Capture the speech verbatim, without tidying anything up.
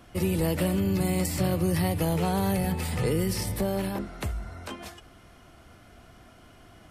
तेरी लगन में सब है गवाया इस तरह।